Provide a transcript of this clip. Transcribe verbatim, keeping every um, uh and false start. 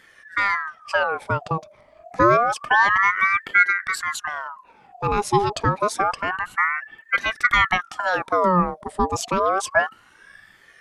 She reflected, Colin was prominently pleading businessman, and as he had told her some time before, would have to go back to the upper world before the strenuous work